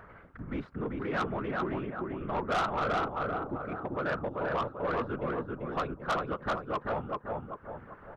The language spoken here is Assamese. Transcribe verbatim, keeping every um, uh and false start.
বিষ্ণুপ্ৰিয়া মণিপুৰী নগা হৰা হৰা কুকিসকলে বসবাস কৰে যদিও সংখ্যাত যথেষ্ট কম।